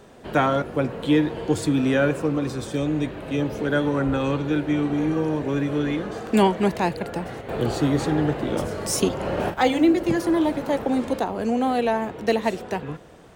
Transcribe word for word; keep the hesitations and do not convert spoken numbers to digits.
Está cualquier posibilidad de formalización de quién fuera gobernador del Biobío, Rodrigo Díaz? No, no está descartado. ¿Él sigue siendo investigado? Sí. Hay una investigación en la que está como imputado, en una de, la, de las aristas. ¿No?